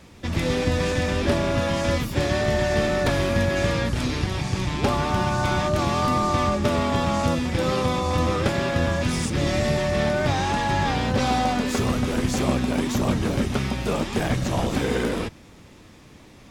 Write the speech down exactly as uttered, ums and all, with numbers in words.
Sunday, Sunday, Sunday, the gang's all here.